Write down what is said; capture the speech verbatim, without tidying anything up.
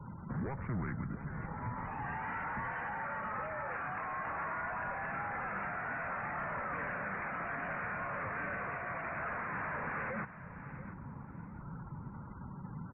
walks away with the fish.